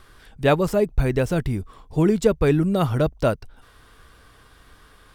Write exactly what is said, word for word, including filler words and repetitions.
व्यावसायिक फायद्यासाठी होळीच्या पैलूंना हडपतात.